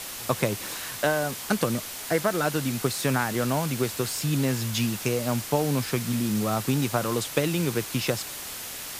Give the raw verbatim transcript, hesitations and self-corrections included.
Ok. Uh, Antonio, hai parlato di un questionario, no? Di questo SINESG, che è un po' uno scioglilingua, quindi farò lo spelling per chi ci ascolta.